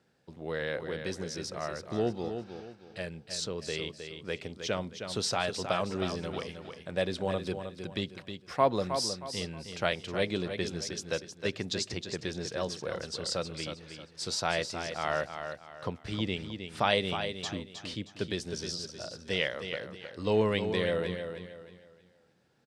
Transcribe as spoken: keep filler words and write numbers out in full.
where where businesses are global, and so they they can jump societal boundaries in a way, and that is one of the the big problems in trying to regulate businesses, that they can just take their business elsewhere, and so suddenly societies are competing, fighting to keep the businesses uh, there, lowering their